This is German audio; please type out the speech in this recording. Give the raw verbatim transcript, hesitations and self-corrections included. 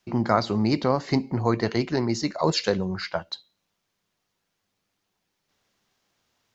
Wegen Gasometer finden heute regelmäßig Ausstellungen statt.